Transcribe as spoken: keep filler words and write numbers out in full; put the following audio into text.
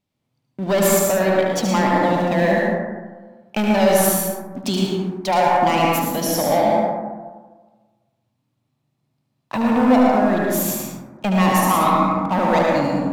whispered to Martin Luther in those deep, dark nights of the soul. I wonder what words in that song are written